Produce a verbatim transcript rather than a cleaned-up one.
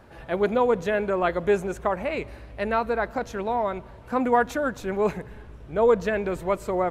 And with no agenda, like a business card, hey, and now that I cut your lawn, come to our church, and we'll, no agendas whatsoever.